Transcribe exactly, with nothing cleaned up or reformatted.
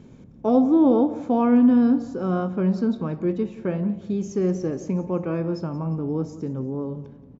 although foreigners, uh, for instance, my British friend, he says that Singapore drivers are among the worst in the world.